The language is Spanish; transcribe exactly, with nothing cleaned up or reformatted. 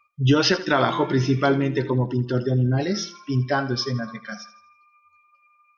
Joseph trabajó principalmente como pintor de animales, pintando escenas de caza.